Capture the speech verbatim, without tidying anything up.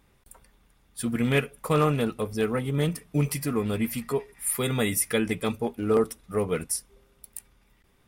Su primer "Colonel of the Regiment", un título honorífico, fue el mariscal de campo Lord Roberts.